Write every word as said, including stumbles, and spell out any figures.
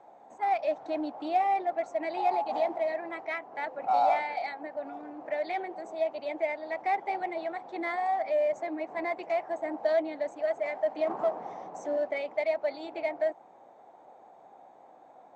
Es que mi tía, en lo personal, ella le quería entregar una carta porque ella anda con un problema, entonces ella quería entregarle la carta. Y bueno, yo más que nada eh, soy muy fanática de José Antonio, lo sigo hace harto tiempo, su trayectoria política, entonces